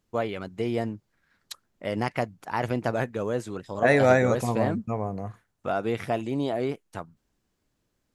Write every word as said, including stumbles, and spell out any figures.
شويه ماديا. آه، نكد، عارف انت بقى الجواز والحوارات بتاعت ايوه ايوه الجواز، طبعا فاهم؟ طبعا اه. فبيخليني ايه، طب